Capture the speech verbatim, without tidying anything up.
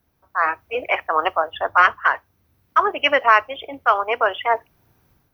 ترفیع احتمال بازشه بر هست. اما دیگه به تدریج این سامانه بازشه از